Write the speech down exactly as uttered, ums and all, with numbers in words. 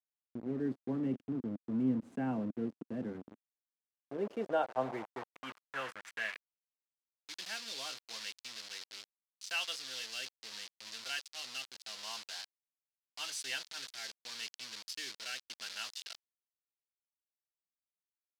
orders gourmet Pilsner for me and Sal and goes to bed early. I think he's not hungry to eat pills instead. We've been having a lot of Gourmet Kingdom lately. Sal doesn't really like Gourmet Kingdom, but I tell him not to tell Mom that. Honestly, I'm kind of tired of Gourmet Kingdom too, but I keep my mouth shut.